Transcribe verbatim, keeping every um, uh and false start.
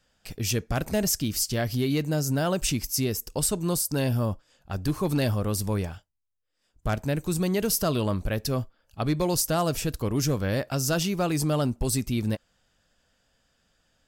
že partnerský vzťah je jedna z najlepších ciest osobnostného a duchovného rozvoja. Partnerku sme nedostali len preto, aby bolo stále všetko ružové a zažívali sme len pozitívne.